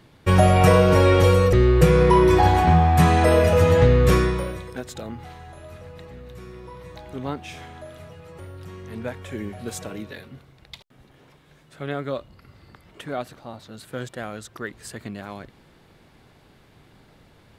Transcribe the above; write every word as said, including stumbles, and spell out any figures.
That's done. Good lunch. And back to the study then. So I've now got two hours of classes. First hour is Greek, second hour